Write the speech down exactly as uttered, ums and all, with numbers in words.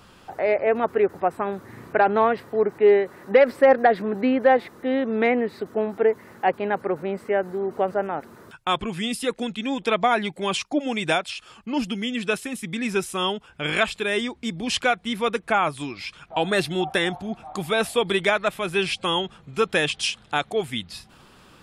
É, é uma preocupação para nós, porque deve ser das medidas que menos se cumpre aqui na província do Kwanza Norte. A província continua o trabalho com as comunidades nos domínios da sensibilização, rastreio e busca ativa de casos, ao mesmo tempo que vê-se obrigada a fazer gestão de testes à Covid.